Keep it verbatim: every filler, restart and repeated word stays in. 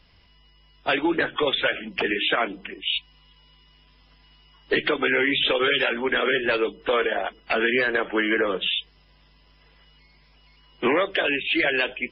algunas cosas interesantes. Esto me lo hizo ver alguna vez la doctora Adriana Puigros. Roca decía la